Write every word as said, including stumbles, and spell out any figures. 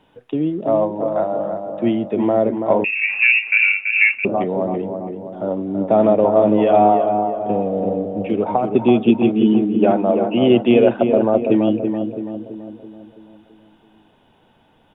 دوی او دوی د مرګ او دا ناروغان یا جروحات ډېر جدي وي یا ناروغي ډېره خطرناکه وي